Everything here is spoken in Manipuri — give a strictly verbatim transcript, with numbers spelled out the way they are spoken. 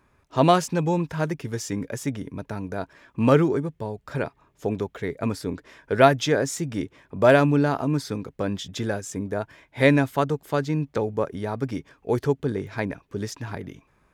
ꯍꯃꯥꯁꯅ ꯕꯣꯝ ꯊꯥꯗꯈꯤꯕꯁꯤꯡ ꯑꯁꯤꯒꯤ ꯃꯇꯥꯡꯗ ꯃꯔꯨꯑꯣꯏꯕ ꯄꯥꯎ ꯈꯔ ꯐꯣꯡꯗꯣꯛꯈ꯭ꯔꯦ ꯑꯃꯁꯨꯡ ꯔꯥꯖ꯭ꯌ ꯑꯁꯤꯒꯤ ꯕꯥꯔꯥꯃꯨꯜꯂꯥ ꯑꯃꯁꯨꯡ ꯄꯟꯆ ꯖꯤꯂꯥꯁꯤꯡꯗ ꯍꯦꯟꯅ ꯐꯥꯗꯣꯛ ꯐꯥꯖꯤꯟ ꯇꯧꯕ ꯌꯥꯕꯒꯤ ꯑꯣꯏꯊꯣꯛꯄ ꯂꯩ ꯍꯥꯏꯅ ꯄꯨꯂꯤꯁꯅ ꯍꯥꯏꯔꯤ꯫